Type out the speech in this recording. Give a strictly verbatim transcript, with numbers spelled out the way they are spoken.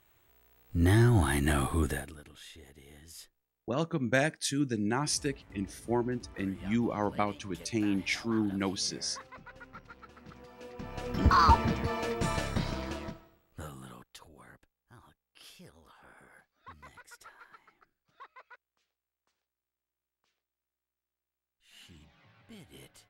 Now I know who that little shit is. Welcome back to the Gnostic Informant, and you are about to attain true gnosis. Oh. The little twerp. I'll kill her next time. She bit it.